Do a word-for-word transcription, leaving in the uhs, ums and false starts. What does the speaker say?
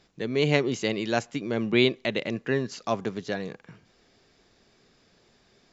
The mayhem is an elastic membrane at the entrance of the vagina.